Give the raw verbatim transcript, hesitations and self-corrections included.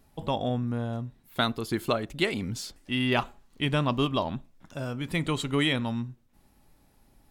Prata om eh, Fantasy Flight Games. Ja, i denna bubblan. Eh, vi tänkte också gå igenom